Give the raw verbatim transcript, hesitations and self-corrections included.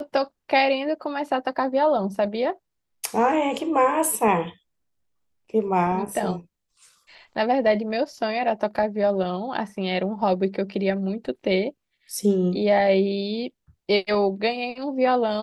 tô querendo começar a tocar violão, sabia? Ah, é, que massa! Que massa! Então, na verdade, meu sonho era tocar violão, assim, era um hobby que eu queria muito ter. Sim. E aí eu ganhei um violão